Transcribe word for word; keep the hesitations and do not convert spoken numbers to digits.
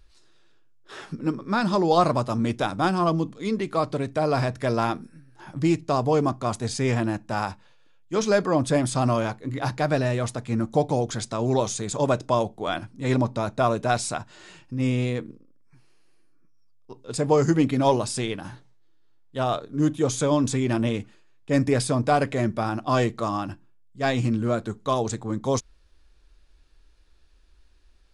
No, mä en halua arvata mitään. Mä en halua, mutta indikaattorit tällä hetkellä viittaa voimakkaasti siihen, että jos LeBron James sanoo ja kävelee jostakin kokouksesta ulos, siis ovet paukkuen, ja ilmoittaa, että tämä oli tässä, niin se voi hyvinkin olla siinä. Ja nyt jos se on siinä, niin kenties se on tärkeimpään aikaan jäihin lyöty kausi kuin koskaan.